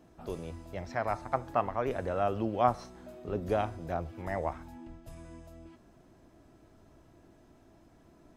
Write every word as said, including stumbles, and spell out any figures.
Satu nih, yang saya rasakan pertama kali adalah luas, lega, dan mewah.